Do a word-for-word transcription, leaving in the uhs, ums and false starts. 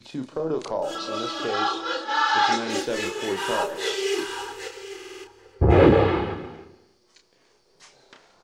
two protocols. In this case, it's a ninety-seven Ford Taurus.